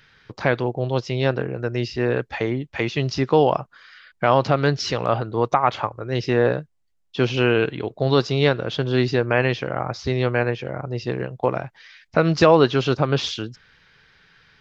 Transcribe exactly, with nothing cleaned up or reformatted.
太多工作经验的人的那些培培训机构啊，然后他们请了很多大厂的那些就是有工作经验的，甚至一些 manager 啊、senior manager 啊那些人过来，他们教的就是他们实